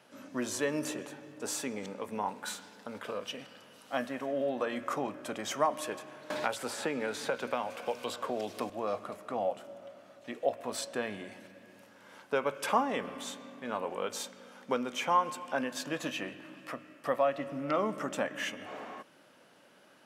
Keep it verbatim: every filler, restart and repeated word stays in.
resented the singing of monks and clergy and did all they could to disrupt it as the singers set about what was called the work of God, the Opus Dei. There were times, in other words, when the chant and its liturgy pro- provided no protection